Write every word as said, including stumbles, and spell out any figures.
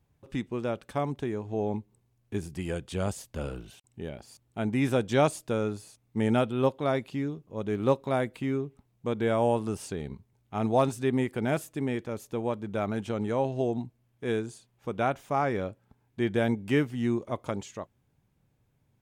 people that come to your home is the adjusters. Yes. And these adjusters may not look like you or they look like you, but they are all the same. And once they make an estimate as to what the damage on your home is for that fire, they then give you a construct.